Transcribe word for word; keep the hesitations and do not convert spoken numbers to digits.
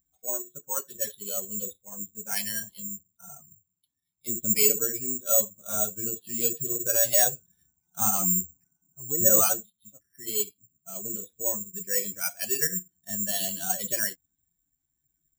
form support. There's actually a Windows Forms designer in um, in some beta versions of uh, Visual Studio tools that I have. Um, Windows that allows you to create uh, Windows Forms with the drag and drop editor, and then uh, it generates